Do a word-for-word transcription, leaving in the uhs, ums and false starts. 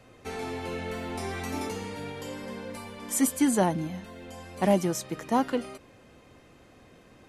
Состязание. Радиоспектакль